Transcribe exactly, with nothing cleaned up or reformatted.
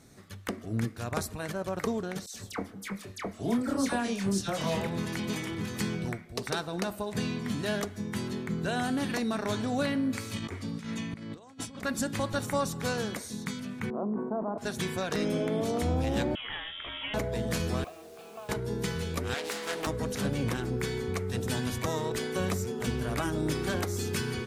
Un cabàs ple de verdures, un rosari i un segol, tu posada una faldilla de negre i marró lluent, d'on surten set potes fosques amb sabates diferents. Vella quadra, vella quadra, ai que no pots caminar, tens moltes potes, entrebanques,